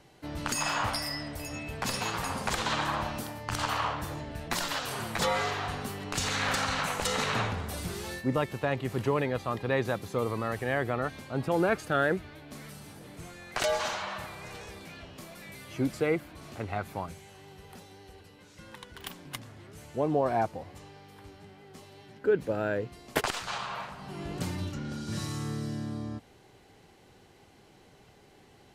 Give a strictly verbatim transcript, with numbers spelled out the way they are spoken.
We'd like to thank you for joining us on today's episode of American Air Gunner. Until next time, shoot safe and have fun. One more apple. Goodbye.